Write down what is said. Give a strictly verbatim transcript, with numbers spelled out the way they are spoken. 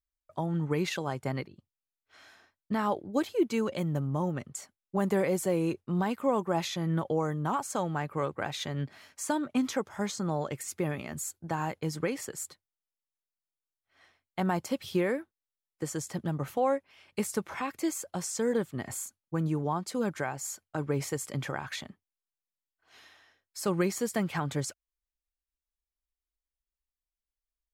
own racial identity. Now, what do you do in the moment when there is a microaggression or not so microaggression, some interpersonal experience that is racist? And my tip here, this is tip number four, is to practice assertiveness when you want to address a racist interaction. So racist encounters